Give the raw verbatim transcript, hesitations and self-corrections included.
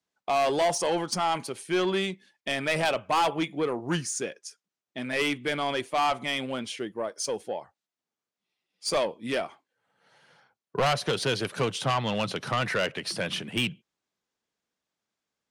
uh, lost to overtime to Philly, and they had a bye week with a reset. And they've been on a five-game win streak right so far. So, yeah. Roscoe says if Coach Tomlin wants a contract extension, he'd